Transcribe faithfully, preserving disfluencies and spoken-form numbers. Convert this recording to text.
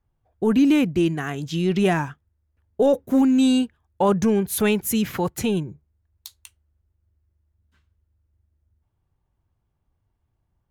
orílẹ̀-èdè Nàìjíríà. Ó kú ní ọdún twenty fourteen.